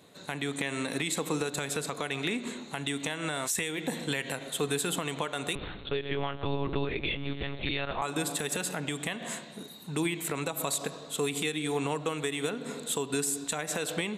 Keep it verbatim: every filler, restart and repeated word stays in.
and you can reshuffle the choices accordingly, and you can uh, save it later. So this is one important thing. So if you want to do again, you can clear all these choices and you can do it from the first. So here you note down very well. So this choice has been